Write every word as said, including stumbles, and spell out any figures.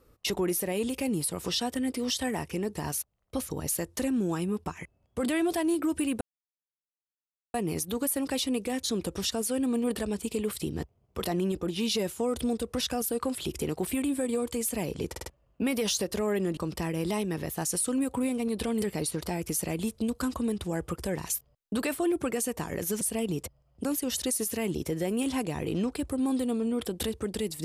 që kur Izraeli ka nisur fushatën e tij ushtarake në Gazë, pothuajse tre muaj më parë. Por deri më tani grupi libanez duket se nuk ka qenë i gatshëm të përshkallëzojë në mënyrë dramatike luftimet. Por tani një përgjigje e fortë mund të përshkallëzojë konfliktin në kufirin verior të Izraelit. Media shtetërore në kombëtare e lajmeve tha se sulmi u krye nga një dron ndërkaq zyrtarët izraelit nuk kanë komentuar për këtë rast. Duke folur për gazetarët zë izraelit, nxënësi i ushtrisë izraelite Daniel Hagari nuk e përmendi në mënyrë të drejtë për drejtë